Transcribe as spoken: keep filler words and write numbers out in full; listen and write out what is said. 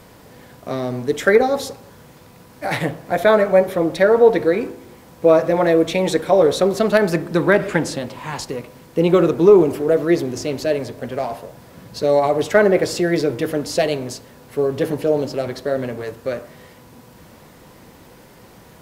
Um, the trade-offs, I found it went from terrible to great, but then when I would change the colors, some, sometimes the, the red print's fantastic. Then you go to the blue, and for whatever reason, with the same settings, it printed awful. So I was trying to make a series of different settings for different filaments that I've experimented with. But